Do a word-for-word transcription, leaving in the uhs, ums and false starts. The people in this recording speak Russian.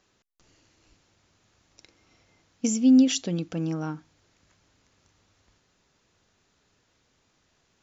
извини что не поняла